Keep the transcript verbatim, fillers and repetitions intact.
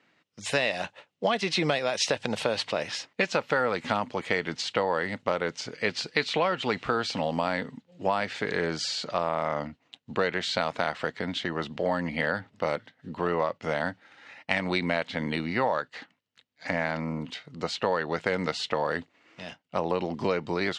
there. Why did you make that step in the first place? It's a fairly complicated story, but it's it's it's largely personal. My wife is uh, British South African. She was born here, but grew up there. And we met in New York. And the story within the story, yeah. a little glibly, is